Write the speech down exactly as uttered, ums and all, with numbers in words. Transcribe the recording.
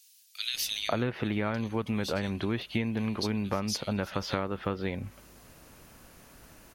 Alle Filialen wurden mit einem durchgehenden grünen Band an der Fassade versehen.